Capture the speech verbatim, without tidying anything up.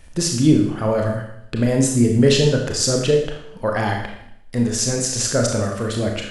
This view, however, demands the admission of the subject or act in the sense discussed in our first lecture.